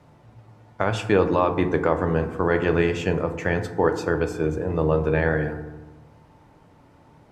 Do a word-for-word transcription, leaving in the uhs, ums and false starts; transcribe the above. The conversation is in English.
Ashfield lobbied the government for regulation of transport services in the London area.